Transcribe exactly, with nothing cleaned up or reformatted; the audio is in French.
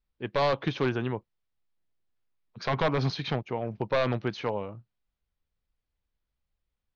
et pas que sur les animaux. Donc c'est encore de la science-fiction, tu vois, on peut pas non plus être sûr. euh.